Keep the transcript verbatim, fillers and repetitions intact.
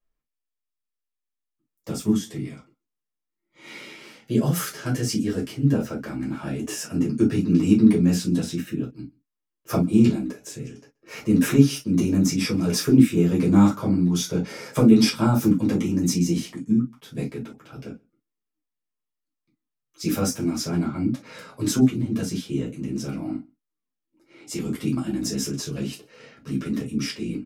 Das wusste er. Wie oft hatte sie ihre Kindervergangenheit an dem üppigen Leben gemessen, das sie führten, vom Elend erzählt, den Pflichten, denen sie schon als Fünfjährige nachkommen musste, von den Strafen, unter denen sie sich geübt weggeduckt hatte. Sie fasste nach seiner Hand und zog ihn hinter sich her in den Salon. Sie rückte ihm einen Sessel zurecht, blieb hinter ihm stehen.